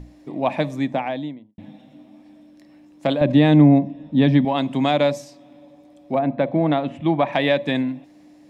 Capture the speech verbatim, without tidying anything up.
وحفظ تعاليمه. فالأديان يجب أن تمارس وأن تكون أسلوب حياة